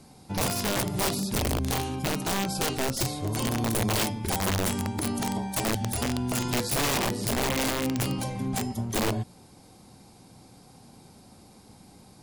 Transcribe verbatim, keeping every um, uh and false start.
Passa você na dança da solidão, sozinho.